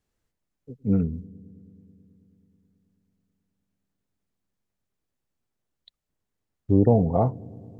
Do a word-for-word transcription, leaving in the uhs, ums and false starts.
음. 그런가?